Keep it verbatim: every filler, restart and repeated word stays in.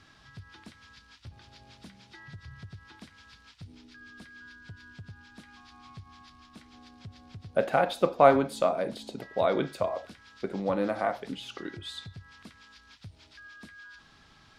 Attach the plywood sides to the plywood top with one and a half inch screws.